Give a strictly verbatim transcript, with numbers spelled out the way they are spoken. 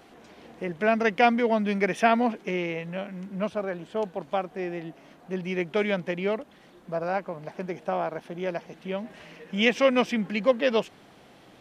El plan recambio, cuando ingresamos, eh, no, no se realizó por parte del, del directorio anterior, ¿verdad?, con la gente que estaba referida a la gestión, y eso nos implicó que dos